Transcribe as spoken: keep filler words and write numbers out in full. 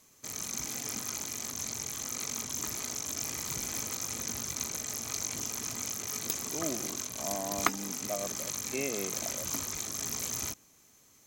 Uh, um, la verdad es que... A ver.